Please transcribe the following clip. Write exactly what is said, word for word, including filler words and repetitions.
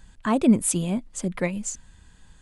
"I didn't see it," said Grace.